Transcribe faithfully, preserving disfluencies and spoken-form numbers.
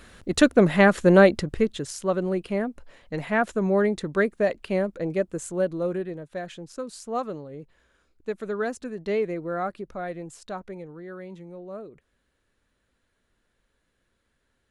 It took them half the night to pitch a slovenly camp, and half the morning to break that camp and get the sled loaded in a fashion so slovenly that for the rest of the day they were occupied in stopping and rearranging the load.